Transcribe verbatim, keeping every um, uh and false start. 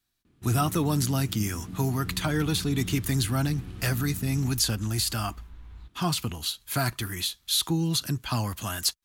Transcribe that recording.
Without the ones like you, who work tirelessly to keep things running, everything would suddenly stop. Hospitals, factories, schools, and power plants,